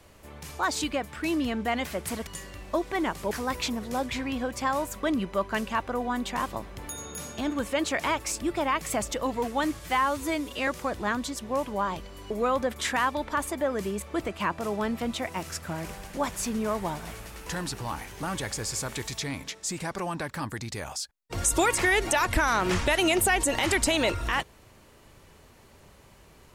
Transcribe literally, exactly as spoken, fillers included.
Plus, you get premium benefits at a... Open up a collection of luxury hotels when you book on Capital One Travel. And with Venture X, you get access to over one thousand airport lounges worldwide. A world of travel possibilities with the Capital One Venture X card. What's in your wallet? Terms apply. Lounge access is subject to change. See Capital One dot com for details. SportsGrid dot com. Betting insights and entertainment at